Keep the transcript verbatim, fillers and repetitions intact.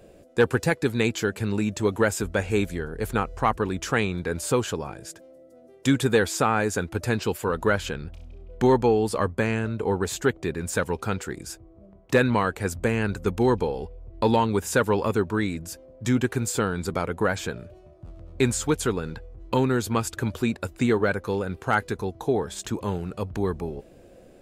Their protective nature can lead to aggressive behavior if not properly trained and socialized. Due to their size and potential for aggression, boerboels are banned or restricted in several countries. Denmark has banned the boerboel, along with several other breeds, due to concerns about aggression. In Switzerland, owners must complete a theoretical and practical course to own a boerboel.